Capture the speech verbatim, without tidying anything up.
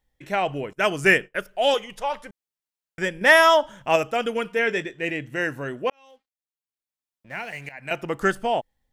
Cowboys. That was it. That's all you talked about. And then now, uh, the Thunder went there. They did, they did very, very well. Now they ain't got nothing but Chris Paul.